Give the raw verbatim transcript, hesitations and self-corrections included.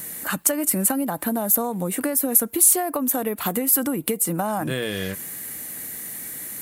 갑자기 증상이 나타나서 뭐 휴게소에서 피씨알 검사를 받을 수도 있겠지만 네.